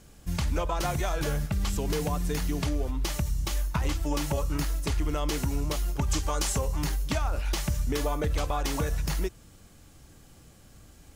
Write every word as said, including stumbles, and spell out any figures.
No bother girl there, so me want take you home. iPhone button, take you in my room, put you on something. Girl, me want make your body wet. Me